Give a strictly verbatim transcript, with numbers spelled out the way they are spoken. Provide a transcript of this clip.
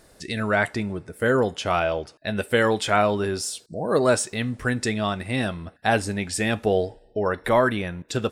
interacting with the feral child, and the feral child is more or less imprinting on him as an example or a guardian to the